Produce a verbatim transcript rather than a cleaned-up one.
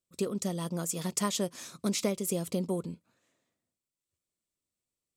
die Unterlagen aus ihrer Tasche und stellte sie auf den Boden.